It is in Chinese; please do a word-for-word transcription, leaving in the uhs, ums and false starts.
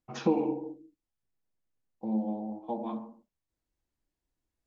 臭。哦，好吧。